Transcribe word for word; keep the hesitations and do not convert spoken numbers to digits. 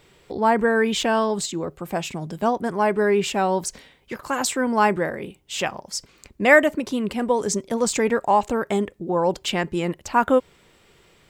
library shelves, your professional development library shelves, your classroom library shelves. Meredith McKean Kimball is an illustrator, author, and world champion taco